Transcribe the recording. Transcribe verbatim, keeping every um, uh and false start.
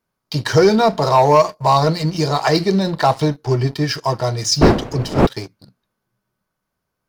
Die Kölner Brauer waren in ihrer eigenen Gaffel politisch organisiert und vertreten.